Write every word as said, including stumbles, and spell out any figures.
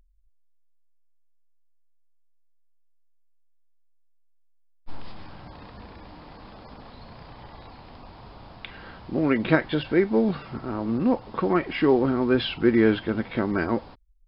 Morning cactus people. I'm not quite sure how this video is going to come out.